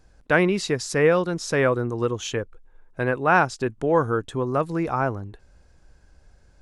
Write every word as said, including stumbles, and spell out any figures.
Dionysia sailed and sailed in the little ship, and at last it bore her to a lovely island.